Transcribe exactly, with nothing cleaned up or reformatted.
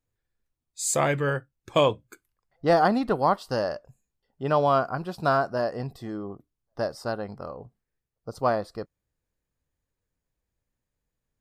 Cyberpunk. Yeah, I need to watch that. You know what? I'm just not that into that setting, though. That's why I skipped.